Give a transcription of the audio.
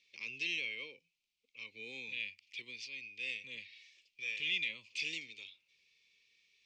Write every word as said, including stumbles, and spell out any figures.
안 들려요 라고 네. 대본에 써있는데 네. 네. 들리네요. 들립니다.